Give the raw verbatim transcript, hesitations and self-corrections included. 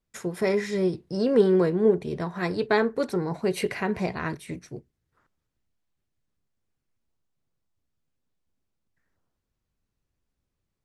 除非是移民为目的的话，一般不怎么会去堪培拉居住。